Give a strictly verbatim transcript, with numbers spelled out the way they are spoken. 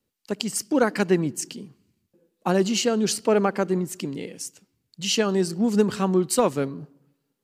taki spór akademicki. Ale dzisiaj on już sporem akademickim nie jest. Dzisiaj on jest głównym hamulcowym